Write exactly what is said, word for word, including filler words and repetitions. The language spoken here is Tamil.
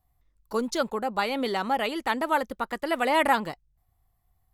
கொஞ்சம் கூட பயம் இல்லாம ரயில் தண்டவாளத்து பக்கத்துல விளையாடுறாங்க.